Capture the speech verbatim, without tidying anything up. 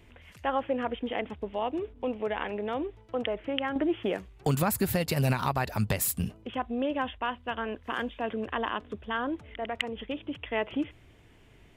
Daraufhin habe ich mich einfach beworben und wurde angenommen und seit vier Jahren bin ich hier. Und was gefällt dir an deiner Arbeit am besten? Ich habe mega Spaß daran, Veranstaltungen aller Art zu planen. Dabei kann ich richtig kreativ